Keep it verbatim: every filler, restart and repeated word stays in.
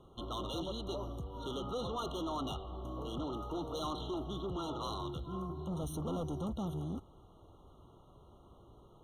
étant rigide, c'est le besoin que l'on a, et non une compréhension plus ou moins grande. On va se balader dans Paris.